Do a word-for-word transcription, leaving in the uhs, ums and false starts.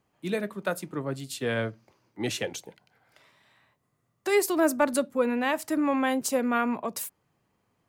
Ile rekrutacji prowadzicie miesięcznie? To jest u nas bardzo płynne. W tym momencie mam od